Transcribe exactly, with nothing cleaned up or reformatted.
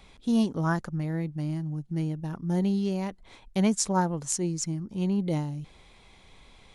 He ain't like a married man with me about money yet, and it's liable to seize him any day.